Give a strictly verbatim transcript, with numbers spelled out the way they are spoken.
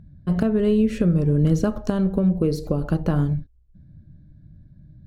yakabiri ey'eishomero neeza kutandika omu kwezi kwa kataano.